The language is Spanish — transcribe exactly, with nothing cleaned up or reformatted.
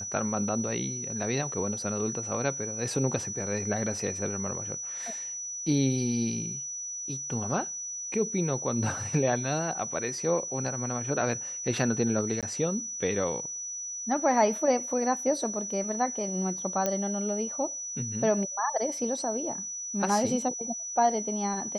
estar mandando ahí en la vida, aunque bueno, son adultas ahora, pero eso nunca se pierde, es la gracia de ser hermano mayor. Y, ¿y tu mamá? ¿Qué opinó cuando de la nada apareció una hermana mayor? A ver, ella no tiene la obligación, pero... No, pues ahí fue, fue gracioso porque es verdad que nuestro padre no nos lo dijo, Ujú. pero mi madre sí lo sabía. Mi Ah, madre sí sí. sabía que mi padre tenía,